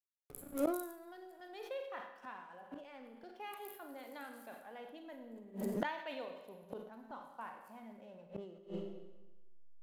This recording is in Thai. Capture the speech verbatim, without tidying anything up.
อืมมันมันไม่ใช่ขัดขาหรอกพี่แอมก็แค่ให้คำแนะนำกับอะไรที่มันได้ประโยชน์สูงสุดทั้งสองฝ่ายแค่นั้นเองพี่